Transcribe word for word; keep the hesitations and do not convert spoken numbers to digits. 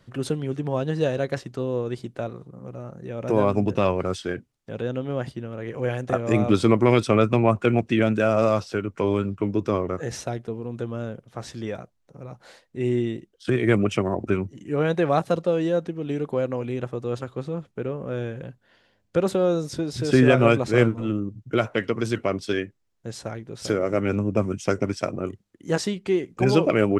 Incluso en mis últimos años ya era casi todo digital, ¿verdad? Y ahora ya, Toda ya- computadora, sí. y ahora ya no me imagino, ¿verdad? Que obviamente Ah, va. incluso los profesores nomás te motivan ya a hacer todo en computadora. Exacto, por un tema de facilidad, ¿verdad? Y, Sí, que es mucho más óptimo. y obviamente va a estar todavía tipo libro, cuaderno, bolígrafo, todas esas cosas, pero, eh, pero se, se, se, se Sí, ya va no es reemplazando. el, el aspecto principal, sí. Exacto, Se va exacto. cambiando totalmente, se va actualizando. Y así que, Eso ¿cómo, también